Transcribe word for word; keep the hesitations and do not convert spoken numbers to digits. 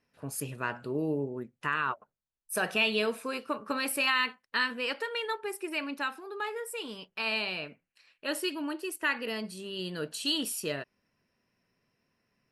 conservador e tal. Só que aí eu fui, co- comecei a, a ver. Eu também não pesquisei muito a fundo, mas assim, é, eu sigo muito Instagram de notícia.